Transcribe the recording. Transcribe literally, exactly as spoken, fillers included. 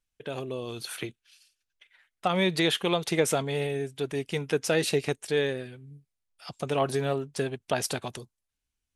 এটা হলো ফ্রি। তো আমি জিজ্ঞেস করলাম ঠিক আছে, আমি যদি কিনতে চাই সেই ক্ষেত্রে উম, আপনাদের অরিজিনাল যে প্রাইসটা কত।